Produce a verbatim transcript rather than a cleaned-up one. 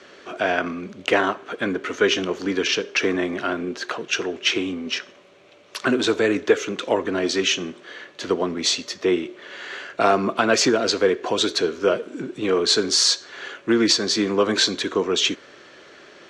um, gap in the provision of leadership training and cultural change. And it was a very different organisation to the one we see today. Um, and I see that as a very positive, that, you know, since, really since Ian Livingstone took over as chief